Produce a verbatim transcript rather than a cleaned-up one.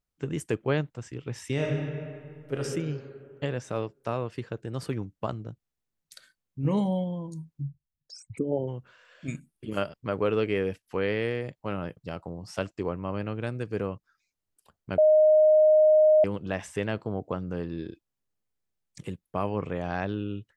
Te diste cuenta, sí, recién. Pero sí, eres adoptado, fíjate, no soy un panda. No, no. Mm. Y me, me acuerdo que después, bueno, ya como un salto igual más o menos grande, pero me acuerdo la escena como cuando el, el pavo real